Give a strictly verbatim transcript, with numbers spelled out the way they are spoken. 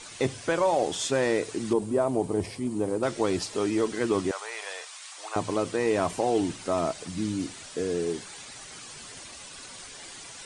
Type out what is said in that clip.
E però, se dobbiamo prescindere da questo, io credo che avere una platea folta di eh,